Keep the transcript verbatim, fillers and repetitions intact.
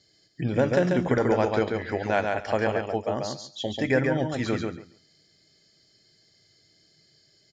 Une vingtaine de collaborateurs du journal à travers la province sont également emprisonnés.